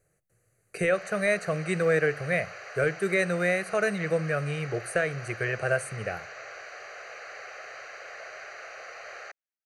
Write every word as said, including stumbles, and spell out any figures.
개혁청의 정기노회를 통해 열두 개 노회 서른일곱 명이 목사 인직을 받았습니다.